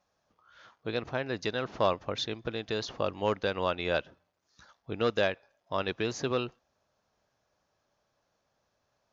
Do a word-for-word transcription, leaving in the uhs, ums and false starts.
We can find a general form for simple interest for more than one year. We know that on a principal